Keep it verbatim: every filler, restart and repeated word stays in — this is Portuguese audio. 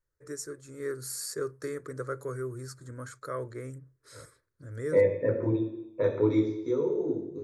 Perder seu dinheiro, seu tempo, ainda vai correr o risco de machucar alguém, não é mesmo? É, é por, é por isso que eu